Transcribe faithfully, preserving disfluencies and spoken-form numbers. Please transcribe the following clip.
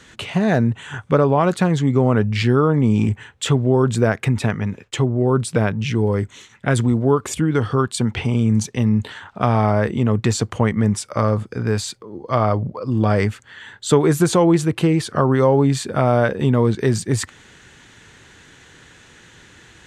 can, but a lot of times we go on a journey towards that contentment, towards that joy, as we work through the hurts and pains and uh, you know, disappointments of this uh, life. So, is this always the case? Are we always, uh, you know, is is is